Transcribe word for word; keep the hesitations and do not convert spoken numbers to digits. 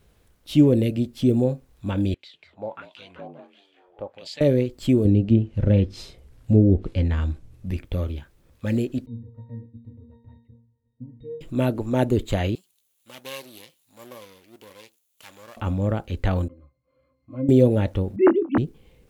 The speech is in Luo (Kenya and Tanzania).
chiwo negi chiemo mamit mo akendo. To kosewe chiwo negi rech mowuok e nam Victoria. Mane mag madho chai maberie moloyo yudore kamoro amora e town. Mamiyo ng'ato